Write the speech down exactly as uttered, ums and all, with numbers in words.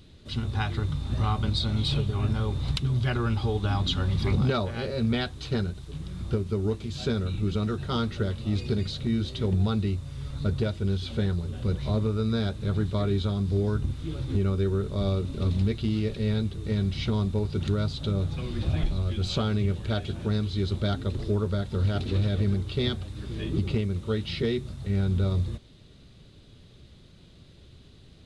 Patrick Robinson, so there were no no veteran holdouts or anything like no, that. No, and Matt Tennant, the the rookie center who's under contract, he's been excused till Monday, a death in his family. But other than that, everybody's on board. You know, they were uh, uh, Mickey and and Sean both addressed uh, uh, the signing of Patrick Ramsey as a backup quarterback. They're happy to have him in camp. He came in great shape, and. Um,